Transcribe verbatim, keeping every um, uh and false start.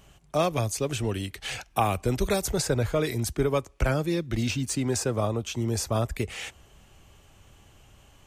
A Václav Žmolík. A tentokrát jsme se nechali inspirovat právě blížícími se vánočními svátky.